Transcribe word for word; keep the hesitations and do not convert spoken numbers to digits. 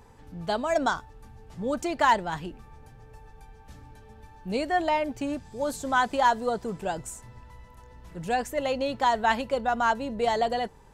દમણમાં મોટી કાર્યવાહી. નેધરલેન્ડથી પોસ્ટમાંથી આવ્યું હતું ડ્રગ્સ. ડ્રગ્સને લઈને કાર્યવાહી કરવામાં આવી. બે અલગ અલગ